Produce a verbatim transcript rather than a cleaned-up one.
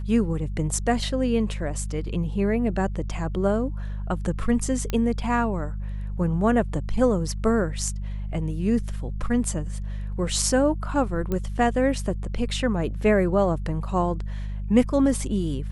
You would have been specially interested in hearing about the tableau of the princes in the tower when one of the pillows burst, and the youthful princes were so covered with feathers that the picture might very well have been called Michaelmas Eve.